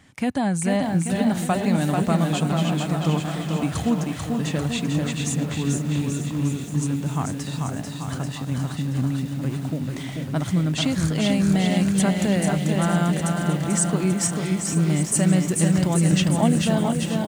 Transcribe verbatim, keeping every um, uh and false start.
הקטע הזה, זה נפלתי ממנו בפעם הראשונה ששמעתי אותו, בייחוד בשל השימוש בסימפול Is in the Heart, אחד השירים הכי מבינים ביקום. אנחנו נמשיך עם קצת אווירה, קצת דיסקואית, עם צמד אלקטרוני בשם אוליבר.